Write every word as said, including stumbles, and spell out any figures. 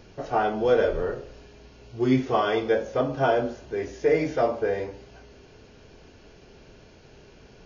time, whatever, we find that sometimes they say something